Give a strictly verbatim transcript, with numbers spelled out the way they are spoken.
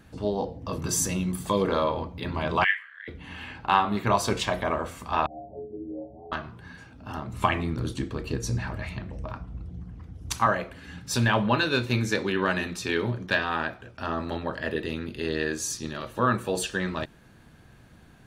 of the same photo in my library. Um, you could also check out our uh, on um, finding those duplicates and how to handle that. All right, so now one of the things that we run into that um, when we're editing is, you know, if we're in full screen like